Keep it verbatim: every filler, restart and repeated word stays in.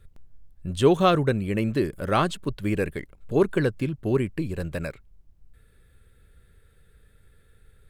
ஜோஹாருடன் இணைந்து ராஜ்புத் வீரர்கள் போர்க்களத்தில் போரிட்டு இறந்தனர்.